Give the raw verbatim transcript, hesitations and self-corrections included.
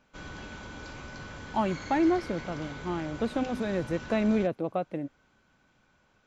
あ、いっぱいいますよ、多分。はい。私はもうそれで絶対無理だって分かってる。